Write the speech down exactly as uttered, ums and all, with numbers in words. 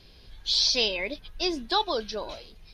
Shared is double joy.